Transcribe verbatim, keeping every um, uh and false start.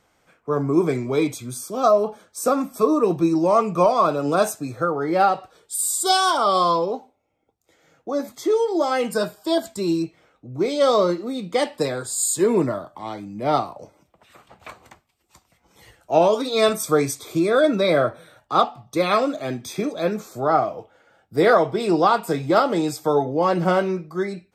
We're moving way too slow. Some food will be long gone unless we hurry up. So, with two lines of fifty, we'll we get there sooner, I know. All the ants raced here and there, up, down, and to and fro. There'll be lots of yummies for one hungry